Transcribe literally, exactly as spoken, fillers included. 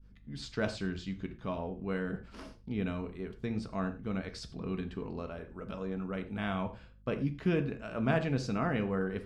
stressors, you could call, where, you know, if things aren't going to explode into a Luddite rebellion right now. But you could imagine a scenario where if